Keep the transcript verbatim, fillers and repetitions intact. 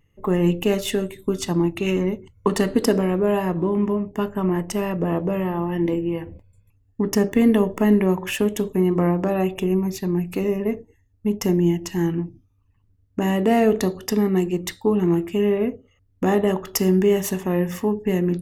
kuelekea chuo kikuu cha Makerere, utapita barabara ya Bombo mpaka mataa ya barabara ya Wanderia. Utapenda upande wa kushoto kwenye barabara ya kilima cha Makerere mita mia tano. Baadaye utakutana na geti kuu la Makerere baada ya kutembea safari fupi ya